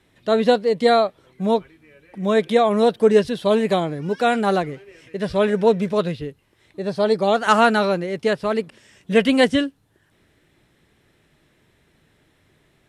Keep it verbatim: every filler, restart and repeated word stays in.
তাৰপিছত এতিয়া মোক মই কিয় অনুৰোধ কৰি আছোঁ ছোৱালীৰ কাৰণে, মোৰ কাৰণে নালাগে। এতিয়া ছোৱালীৰ বহুত বিপদ হৈছে। এতিয়া ছোৱালী ঘৰত অহা নাকাৰণে এতিয়া ছোৱালীক লেট্ৰিন আছিল